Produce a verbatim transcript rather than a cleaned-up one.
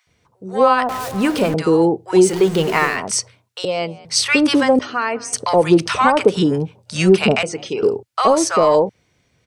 What you can do with linking ads and three different types of retargeting you can execute. Also,